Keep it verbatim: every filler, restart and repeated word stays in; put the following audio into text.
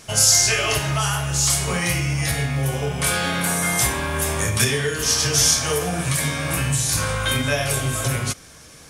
Still by this way anymore, and there's just no use in that old thing.